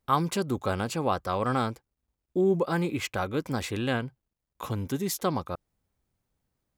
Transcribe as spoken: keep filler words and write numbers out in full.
आमच्या दुकानाच्या वातावरणांत ऊब आनी इश्टागत नाशिल्ल्यान खंत दिसता म्हाका.